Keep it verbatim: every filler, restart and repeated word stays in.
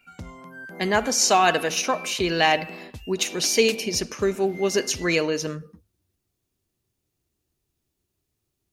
Another side of A Shropshire Lad which received his approval was its realism.